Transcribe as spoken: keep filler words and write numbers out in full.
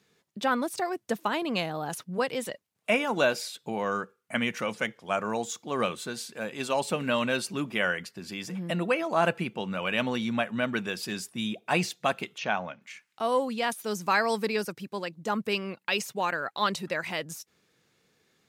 John, let's start with defining A L S. What is it? A L S, or amyotrophic lateral sclerosis, uh, is also known as Lou Gehrig's disease. Mm-hmm. And the way a lot of people know it, Emily, you might remember this, is the Ice Bucket Challenge. Oh, yes, those viral videos of people like dumping ice water onto their heads.